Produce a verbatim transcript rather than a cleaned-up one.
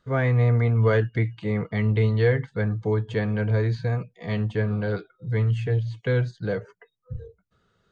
Wayne meanwhile became endangered when both General Harrison and General Winchester left.